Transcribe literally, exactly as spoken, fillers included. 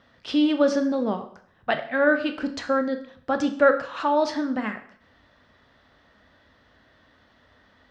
Key was in the lock, but ere he could turn it, Buddy Girk hauled him back.